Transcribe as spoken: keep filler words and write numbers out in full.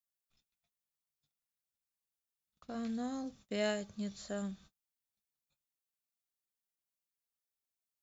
канал пятница